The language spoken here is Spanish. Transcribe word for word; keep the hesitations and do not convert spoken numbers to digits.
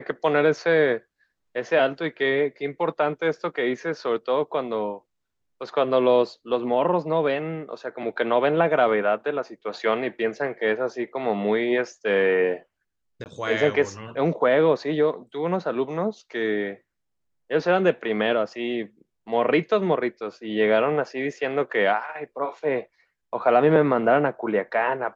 que poner ese, ese alto y qué, qué importante esto que dices, sobre todo cuando, pues cuando los, los morros no ven, o sea, como que no ven la gravedad de la situación y piensan que es así como muy, este... De juego, piensan que es ¿no? un juego, sí. Yo tuve unos alumnos que ellos eran de primero, así, morritos, morritos, y llegaron así diciendo que, ay, profe, ojalá a mí me mandaran a Culiacán a